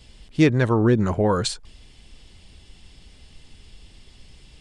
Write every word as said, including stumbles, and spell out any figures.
He had never ridden a horse.